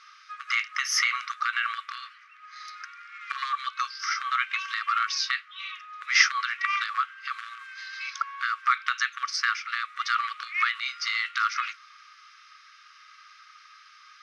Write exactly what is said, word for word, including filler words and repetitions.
দেখতে সেম দোকানের মতো, ওর মধ্যে সুন্দর একটি ফ্লেভার আসছে, খুবই সুন্দর একটি ফ্লেভার। এবং পাকটা যে করছে আসলে বোঝার মতো উপায় নেই যে এটা আসলে